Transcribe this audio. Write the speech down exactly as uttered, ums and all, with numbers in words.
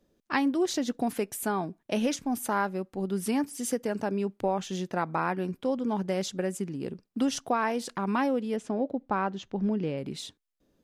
A indústria de confecção é responsável por duzentos e setenta mil postos de trabalho em todo o Nordeste brasileiro, dos quais a maioria são ocupados por mulheres.